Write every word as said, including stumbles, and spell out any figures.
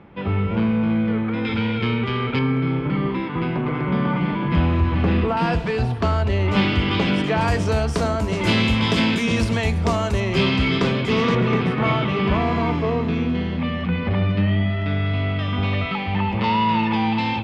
Life is funny, skies are sunny, bees make honey, who needs money? Monopoly.